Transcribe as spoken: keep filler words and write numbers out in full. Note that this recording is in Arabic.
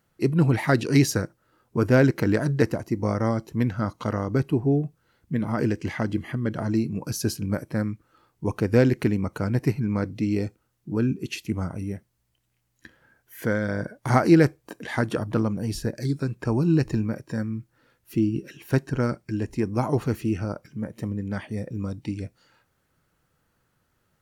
ابنه الحاج عيسى، وذلك لعدة اعتبارات، منها قرابته من عائلة الحاج محمد علي مؤسس المأتم، وكذلك لمكانته المادية والاجتماعية. فعائلة الحاج عبد الله بن عيسى أيضا تولت المأتم في الفترة التي ضعف فيها المأتم من الناحية المادية.